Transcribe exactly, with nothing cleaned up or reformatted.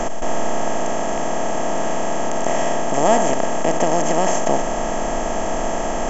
Владик — это Владивосток.